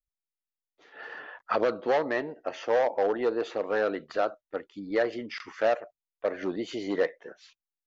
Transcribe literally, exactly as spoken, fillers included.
Eventualment, açò hauria d'ésser realitzat per qui hi hagin sofert perjudicis directes.